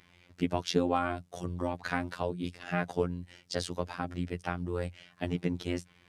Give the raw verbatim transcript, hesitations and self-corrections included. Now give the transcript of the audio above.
พี่ป๊อกเชื่อว่าคนรอบข้างเขาอีกห้าคนจะสุขภาพดีไปตามด้วยอันนี้เป็นเคส